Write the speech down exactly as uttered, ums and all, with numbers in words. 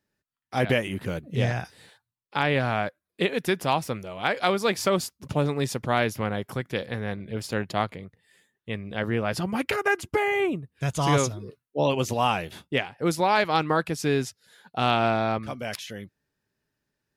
I yeah. bet you could. Yeah. yeah. I, uh, it, it's, it's awesome though. I, I was like so pleasantly surprised when I clicked it and then it started talking and I realized, oh my God, that's Bane. That's so awesome. Go, well, it was live. Yeah. It was live on Marcus's, um, comeback stream.